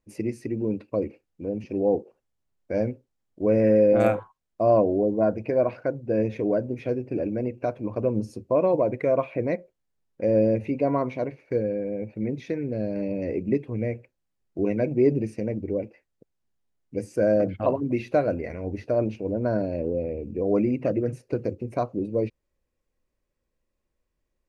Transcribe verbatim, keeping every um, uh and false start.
ثلاثة ثلاثة فاصلة خمسة اللي هو مش الواو، فاهم؟ و اه. اه وبعد كده راح خد ش- وقدم شهاده الالماني بتاعته اللي خدها من السفاره، وبعد كده راح هناك آه، في جامعه مش عارف آه، في منشن آه، قبلته هناك، وهناك بيدرس هناك دلوقتي. بس ما آه، شاء طبعا الله. بيشتغل، يعني هو بيشتغل شغلانه، آه، هو ليه تقريبا ستة وثلاثين ساعه في الاسبوع.